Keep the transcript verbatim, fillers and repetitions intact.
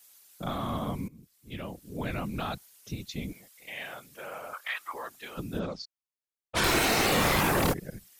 um, you know, when I'm not teaching and, uh, and or I'm doing this.